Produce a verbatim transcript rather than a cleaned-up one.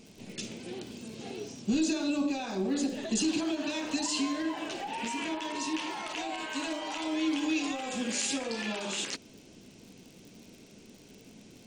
Who's that little guy? Where's it? Is he coming back this year? Is he coming back this year? You know, I mean, we love him so much.